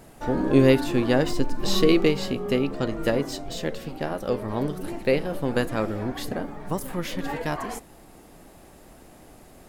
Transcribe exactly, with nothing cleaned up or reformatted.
U heeft zojuist het C B C T kwaliteitscertificaat overhandigd gekregen van wethouder Hoekstra. Wat voor certificaat is het?